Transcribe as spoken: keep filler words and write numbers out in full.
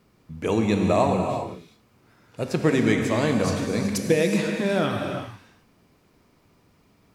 billion dollars. That's a pretty big fine, don't you think? It's big, yeah.